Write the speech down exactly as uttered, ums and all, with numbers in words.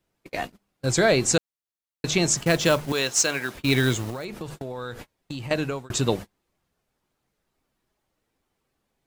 again. That's right. So I had a chance to catch up with Senator Peters right before he headed over to the